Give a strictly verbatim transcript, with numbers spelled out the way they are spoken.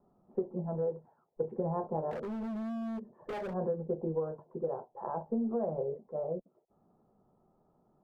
fifteen hundred, but you're going to have to have at least seven hundred fifty words to get a passing grade, okay?